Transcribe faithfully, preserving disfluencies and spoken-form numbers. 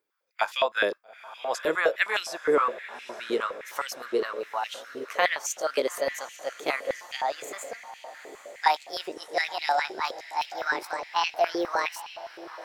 I felt that almost every every other superhero movie, you know, first movie that we watched, you kind of still get a sense of the character's value system. Like even like you know, like like like you watch Black Panther, you watch